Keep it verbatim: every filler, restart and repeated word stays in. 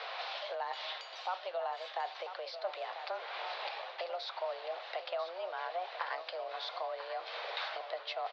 La particolarità di questo piatto è lo scoglio, perché ogni mare ha anche uno scoglio e perciò